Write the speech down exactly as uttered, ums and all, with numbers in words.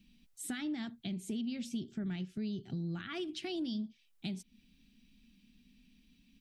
Sign up and save your seat for my free live training and